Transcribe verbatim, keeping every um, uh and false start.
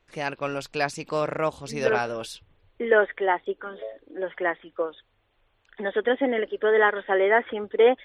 Quedar con los clásicos rojos y los, dorados. Los clásicos, los clásicos. Nosotros en el equipo de la Rosaleda siempre